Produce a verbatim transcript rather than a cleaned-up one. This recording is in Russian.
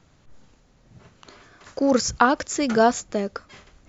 курс акций газ тэк